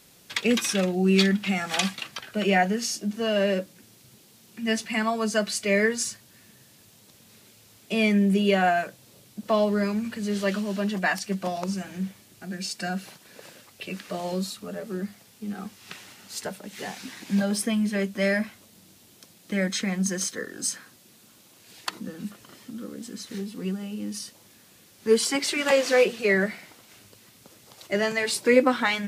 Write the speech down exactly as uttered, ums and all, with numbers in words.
It's a weird panel. But yeah, this the this panel was upstairs in the uh, ballroom, because there's like a whole bunch of basketballs and other stuff, kickballs, whatever, you know, stuff like that. And those things right there, they're transistors. Then the resistors, relays. There's six relays right here, and then there's three behind